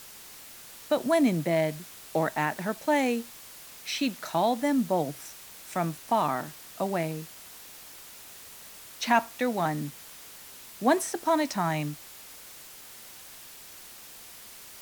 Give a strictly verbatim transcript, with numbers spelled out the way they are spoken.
But when in bed or at her play, she'd call them both from far away. Chapter one. Once upon a time,